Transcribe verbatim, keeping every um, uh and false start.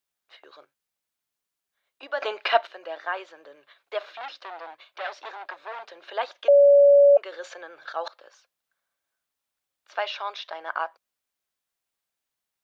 Türen. Über den Köpfen der Reisenden, der Flüchtenden, der aus ihrem gewohnten, vielleicht gerissenen, raucht es. Zwei Schornsteine atmen.